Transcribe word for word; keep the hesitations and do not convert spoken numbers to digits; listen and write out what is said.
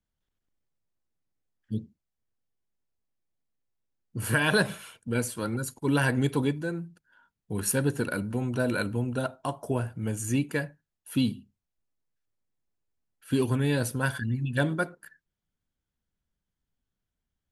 فعلا. بس فالناس كلها هجمته جدا، وسابت الالبوم ده. الالبوم ده اقوى مزيكا فيه. في اغنيه اسمها خليني جنبك.